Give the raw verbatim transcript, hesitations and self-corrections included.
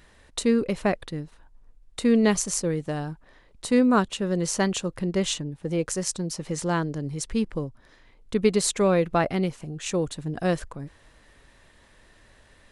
too effective, too necessary there, too much of an essential condition for the existence of his land and his people, to be destroyed by anything short of an earthquake.